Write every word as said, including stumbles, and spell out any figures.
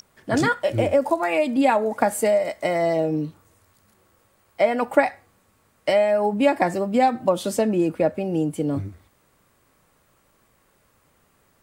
na na e ko ba ye di a wo ka se em e no kre eh obi aka se obi a bo so se me ekua pin ni nti no